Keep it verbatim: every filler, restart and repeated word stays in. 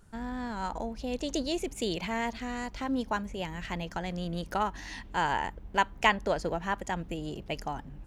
อาโอเคจริงๆยี่สิบสี่ถ้าถ้าถ้ามีความเสี่ยงอะค่ะในกรณีนี้ก็เอ่อรับการตรวจสุขภาพประจำปีไปก่อน